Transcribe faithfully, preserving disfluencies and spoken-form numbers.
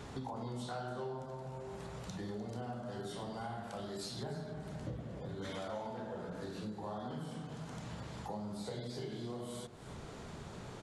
y con un saldo de una persona fallecida, el varón de cuarenta y cinco años, con seis heridos